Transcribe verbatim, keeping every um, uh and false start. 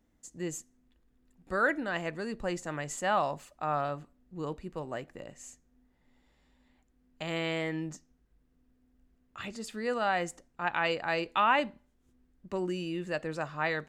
this burden I had really placed on myself of, will people like this? And I just realized I, I, I, I believe that there's a higher